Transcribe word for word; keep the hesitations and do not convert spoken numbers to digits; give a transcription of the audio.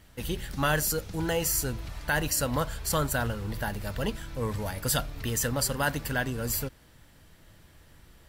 देखि मार्च उन्नाइस तारिखसम्म सञ्चालन हुने तालिका पनि रहेको छ। पीएसएलमा सर्वाधिक खेलाडी रजिस्टर